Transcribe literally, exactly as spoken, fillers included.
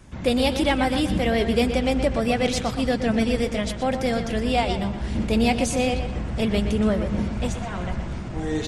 Tenía que ir a Madrid, pero evidentemente podía haber escogido otro medio de transporte otro día y no. Tenía que ser el veintinueve, esta hora. Pues